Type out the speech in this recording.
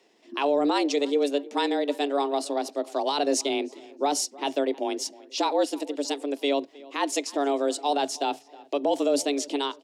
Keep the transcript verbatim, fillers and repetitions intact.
I will remind you that he was the primary defender on Russell Westbrook for a lot of this game. Russ had thirty points, shot worse than fifty percent from the field, had six turnovers, all that stuff. But both of those things cannot